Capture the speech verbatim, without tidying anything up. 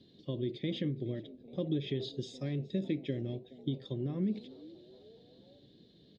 Publication Board publishes the scientific journal Economic